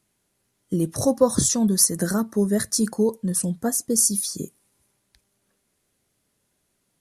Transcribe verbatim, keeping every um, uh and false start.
Les proportions de ces drapeaux verticaux ne sont pas spécifiées.